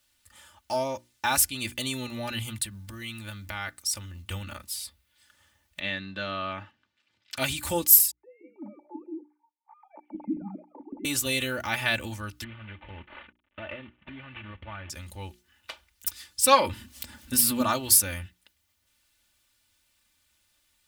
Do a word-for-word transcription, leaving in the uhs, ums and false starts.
all asking if anyone wanted him to bring them back some donuts. And uh, uh, he quotes, days later, I had over three hundred quotes uh, and three hundred replies, end quote. So, this is what I will say.